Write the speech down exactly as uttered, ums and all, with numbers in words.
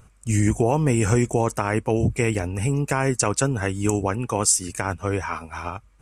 如果未去過大埔嘅仁興街就真係要搵個時間去行下